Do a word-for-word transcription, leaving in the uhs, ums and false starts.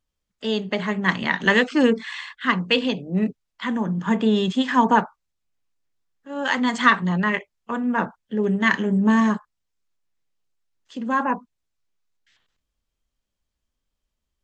เอนไปทางไหนอะแล้วก็คือหันไปเห็นถนนพอดีที่เขาแบบเอออันนั้นฉากนั้นอะอ้นแบบลุ้นอะลุ้นมากคิดว่าแบบ